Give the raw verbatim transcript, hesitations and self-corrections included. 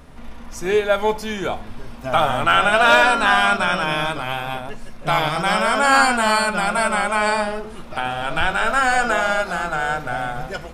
C'est l'aventure.